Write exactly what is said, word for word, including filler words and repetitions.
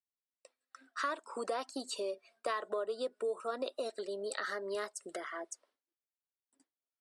هر کودکی که درباره بحران اقلیمی اهمیت می‌دهد